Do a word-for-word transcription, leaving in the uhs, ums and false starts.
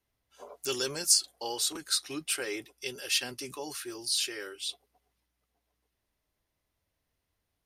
The limits also exclude trade in Ashanti Goldfields shares.